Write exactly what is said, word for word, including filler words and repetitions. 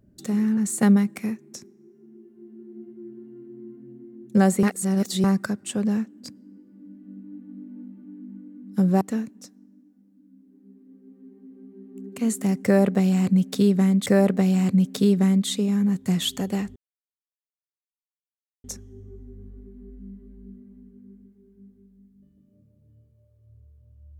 el a szemeket. Lazítsa el a zsákapcsodat, a vádat. Kezd el körbejárni kíváncsi, körbejárni kíváncsian a testedet.